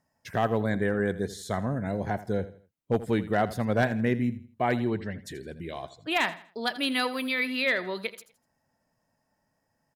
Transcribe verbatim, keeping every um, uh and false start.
Chicagoland area this summer, and I will have to hopefully grab some of that and maybe buy you a drink too. That'd be awesome. Yeah, let me know when you're here. We'll get